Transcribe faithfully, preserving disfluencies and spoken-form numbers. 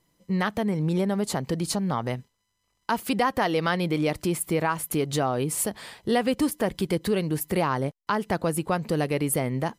nata nel millenovecentodiciannove. Affidata alle mani degli artisti Rusty e Joyce, la vetusta architettura industriale, alta quasi quanto la Garisenda,